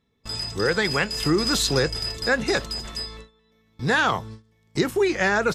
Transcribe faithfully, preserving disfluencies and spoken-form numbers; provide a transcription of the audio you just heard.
where they went through the slit and hit. Now, if we add a